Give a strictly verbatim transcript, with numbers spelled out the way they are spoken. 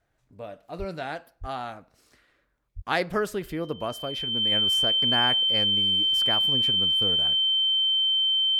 But other than that, uh, I personally feel the bus fight should have been the end of the second act, and the scaffolding should have been the third act.